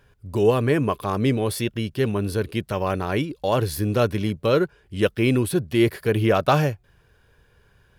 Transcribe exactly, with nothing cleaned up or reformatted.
گوا میں مقامی موسیقی کے منظر کی توانائی اور زندہ دلی پر یقین اسے دیکھ کر ہی آتا ہے۔